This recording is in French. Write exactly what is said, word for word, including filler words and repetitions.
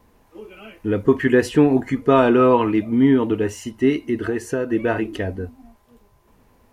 La population occupa alors les murs de la cité et dressa des barricades.